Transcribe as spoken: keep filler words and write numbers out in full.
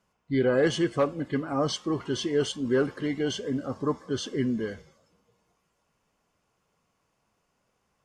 Die Reise fand mit dem Ausbruch des Ersten Weltkrieges ein abruptes Ende.